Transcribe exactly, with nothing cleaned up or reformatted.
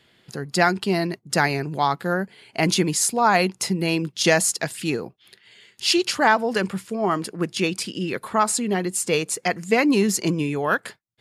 Arthur Duncan, Diane Walker, and Jimmy Slide, to name just a few. She traveled and performed with J T E across the United States at venues in New York,